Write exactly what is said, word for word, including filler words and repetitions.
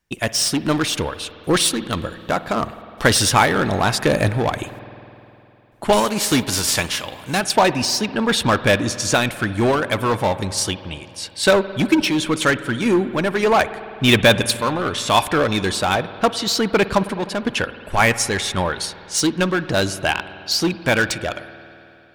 at Sleep Number stores or sleep number dot com. Prices higher in Alaska and Hawaii. Quality sleep is essential, and that's why the Sleep Number Smart Bed is designed for your ever-evolving sleep needs. So you can choose what's right for you whenever you like. Need a bed that's firmer or softer on either side? Helps you sleep at a comfortable temperature. Quiets their snores. Sleep Number does that. Sleep better together.